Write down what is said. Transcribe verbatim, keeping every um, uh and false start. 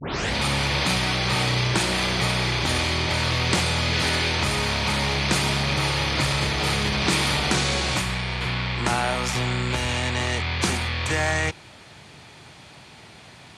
Miles a minute today.